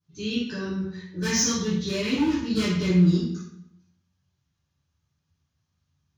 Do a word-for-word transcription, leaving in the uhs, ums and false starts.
Comme Vincent de Dienne, Briac Dany.